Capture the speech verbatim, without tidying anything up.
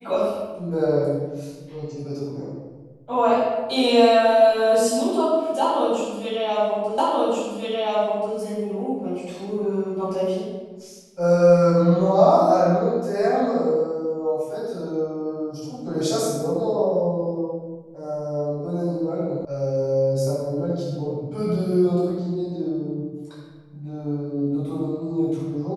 quoi. Bah ouais, on était pas trop bien. Ouais. Et euh, sinon, toi, plus tard, euh, tu te verrais avoir d'autres, euh, tu te verrais avoir d'autres animaux ou pas du tout euh, dans ta vie? Euh, moi, à long terme, euh, en fait, euh, je trouve que les chats, c'est vraiment un, un bon animal. Euh, c'est un animal qui demande peu de, entre guillemets, de, de, d'autonomie tous les jours.